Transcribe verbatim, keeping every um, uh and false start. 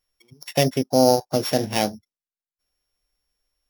Some people also have